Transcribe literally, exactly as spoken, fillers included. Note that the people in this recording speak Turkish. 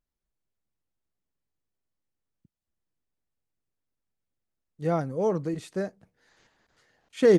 Yani orada işte şey